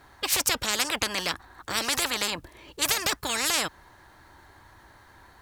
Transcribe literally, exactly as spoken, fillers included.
ഫലം കിട്ടുന്നില്ല. അമിത വിലയും. ഇതെന്താ കൊള്ളയോ?